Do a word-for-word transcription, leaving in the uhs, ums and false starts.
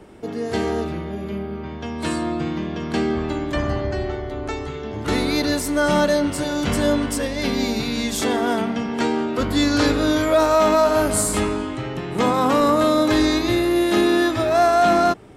Lead us not into temptation, but deliver us from